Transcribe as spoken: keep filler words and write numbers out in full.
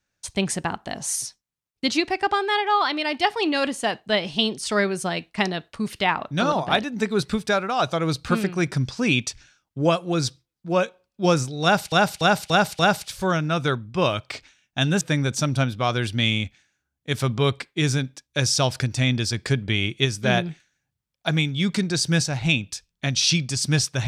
thinks about this. Did you pick up on that at all? I mean, I definitely noticed that the Haint story was like kind of poofed out. No, I didn't think it was poofed out at all. I thought it was perfectly mm. complete. What was what was left, left, left, left, left for another book. And this thing that sometimes bothers me, if a book isn't as self-contained as it could be, is that, mm. I mean, you can dismiss a Haint and she dismissed the